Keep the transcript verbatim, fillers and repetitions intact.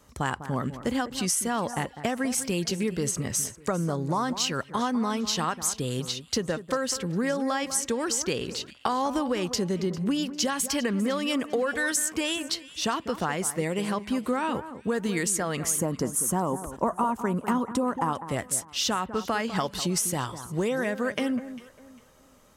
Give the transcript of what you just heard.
platform that helps you sell at every stage of your business, from the launch your online shop stage to the first real-life store stage, all the way to the did we just hit a million orders stage. Shopify's there to help you grow. Whether you're selling scented soap or offering outdoor outfits, Shopify helps you sell wherever and